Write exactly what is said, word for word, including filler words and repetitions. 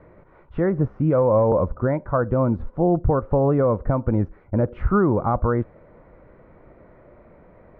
Sherry's the C O O of Grant Cardone's full portfolio of companies and a true operation.